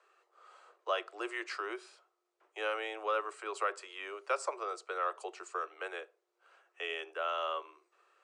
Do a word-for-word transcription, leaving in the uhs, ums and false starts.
Like, live your truth. You know what I mean? Whatever feels right to you. That's something that's been in our culture for a minute. And, um,